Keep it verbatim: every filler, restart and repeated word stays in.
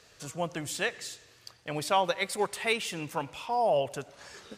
verses one through six. And we saw the exhortation from Paul to